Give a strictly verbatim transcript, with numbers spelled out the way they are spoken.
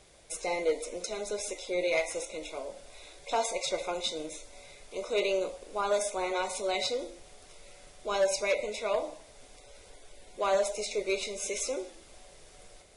standards in terms of security access control, plus extra functions, including wireless LAN isolation, wireless rate control, wireless distribution system,